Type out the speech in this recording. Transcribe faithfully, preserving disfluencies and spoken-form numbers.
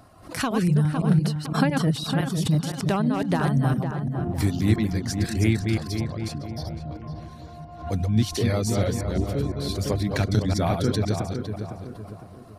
Carolina und heute spreche ich mit Don Dana. Wir leben extrem transformativ. Und nicht erst seit Covid, das war die Katalysator.